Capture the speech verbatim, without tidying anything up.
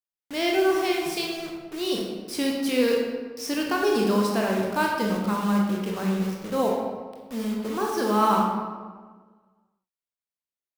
メールの返信に集中するためにどうしたらいいかっていうのを考えていけばいいんですけど、えーと、まずは